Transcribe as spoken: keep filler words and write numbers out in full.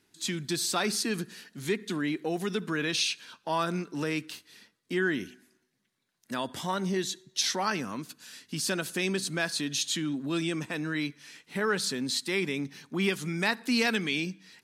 to decisive victory over the British on Lake Erie. Now, upon his triumph, he sent a famous message to William Henry Harrison stating, "We have met the enemy